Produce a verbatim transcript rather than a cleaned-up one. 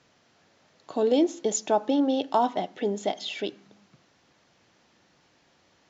Collins IS dropping Me off At Prinsep Street